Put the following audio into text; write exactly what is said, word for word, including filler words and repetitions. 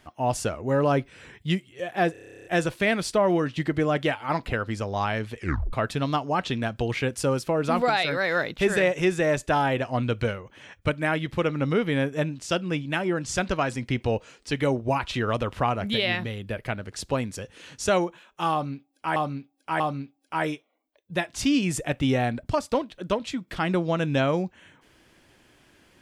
also, where like you as as a fan of Star Wars, you could be like, yeah, I don't care if he's a live cartoon. I'm not watching that bullshit. So as far as I'm right, concerned, right, right, his a, his ass died on Naboo. But now you put him in a movie, and, and suddenly now you're incentivizing people to go watch your other product that yeah. you made that kind of explains it. So um, I um I um I that tease at the end. Plus, don't don't you kind of want to know